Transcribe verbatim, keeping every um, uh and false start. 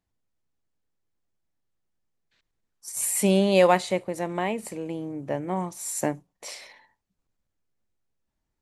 Sim, eu achei a coisa mais linda. Nossa.